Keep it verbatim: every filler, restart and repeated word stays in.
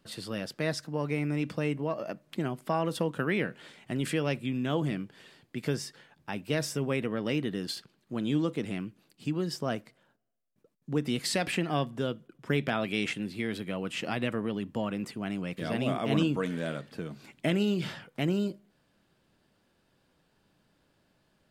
It's his last basketball game that he played. Well, you know, followed his whole career. And you feel like you know him because I guess the way to relate it is when you look at him, he was like, with the exception of the rape allegations years ago, which I never really bought into anyway. Yeah, any, I want to bring that up too. Any, any